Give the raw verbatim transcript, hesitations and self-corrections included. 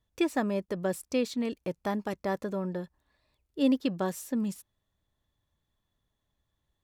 കൃത്യസമയത്ത് ബസ് സ്റ്റേഷനിൽ എത്താൻ പറ്റാത്തതോണ്ട് എനിക്ക് ബസ് മിസ്